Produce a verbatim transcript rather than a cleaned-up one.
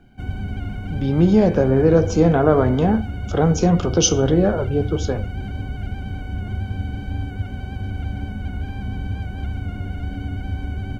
Bi mila eta bederatzian, alabaina, Frantzian prozesu berria abiatu zen.